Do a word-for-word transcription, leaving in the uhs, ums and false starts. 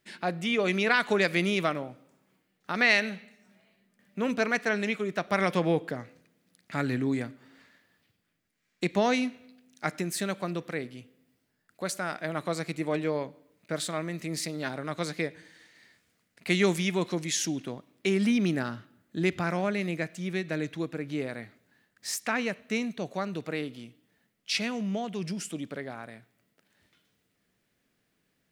a Dio i miracoli avvenivano. Amen? Non permettere al nemico di tappare la tua bocca. Alleluia. E poi, attenzione quando preghi. Questa è una cosa che ti voglio personalmente insegnare, una cosa che, che io vivo e che ho vissuto. Elimina le parole negative dalle tue preghiere. Stai attento quando preghi. C'è un modo giusto di pregare.